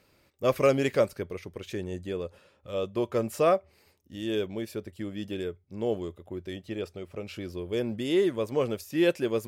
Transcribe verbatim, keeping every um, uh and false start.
афроамериканское, прошу прощения, дело до конца. И мы все-таки увидели новую какую-то интересную франшизу в эн би эй, возможно, в Сиэтле,